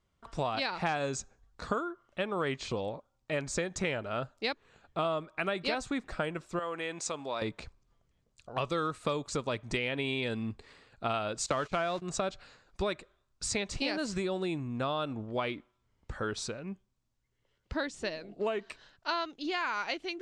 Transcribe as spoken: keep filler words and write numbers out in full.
plot yeah. has Kurt and Rachel and Santana. Yep. Um, and I yep. guess we've kind of thrown in some like other folks of like Danny and uh, Starchild and such. But like Santana's yes. the only non-white person. Person. Like. Um. Yeah, I think